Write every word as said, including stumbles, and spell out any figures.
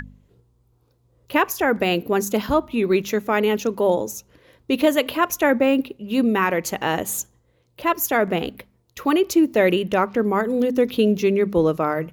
Capstar Bank wants to help you reach your financial goals because at Capstar Bank, you matter to us. Capstar Bank, twenty-two thirty Doctor Martin Luther King Junior Boulevard,